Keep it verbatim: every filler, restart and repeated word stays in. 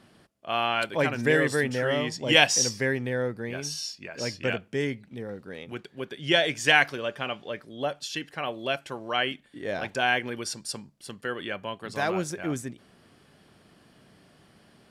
Uh, the like kind of very very narrow, like yes, in a very narrow green. Yes, yes, like but yeah. a big narrow green with with the, yeah, exactly, like kind of like left shaped, kind of left to right, yeah, like diagonally with some some some fair yeah bunkers. That on was that. Yeah. It was an